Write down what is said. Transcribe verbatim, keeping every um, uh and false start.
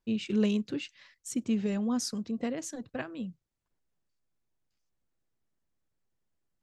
lentos se tiver um assunto interessante para mim.